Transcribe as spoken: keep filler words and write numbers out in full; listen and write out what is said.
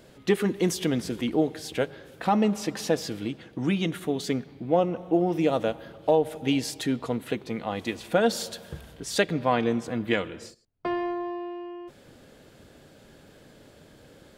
Different instruments of the orchestra come in successively, reinforcing one or the other of these two conflicting ideas. First, the second violins and violas.